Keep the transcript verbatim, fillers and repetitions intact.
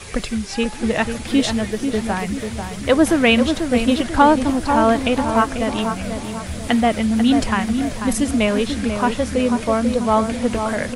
opportunity for the execution of this design. It was arranged that he should call at the hotel at eight o'clock that evening, and that in the meantime, Missus Maylie should be cautiously informed of all that had occurred.